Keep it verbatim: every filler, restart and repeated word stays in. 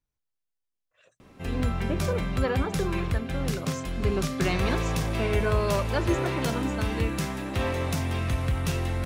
Mm, De hecho, la verdad no estoy muy al tanto de los, de los premios, pero ¿has visto que el Adam Sandler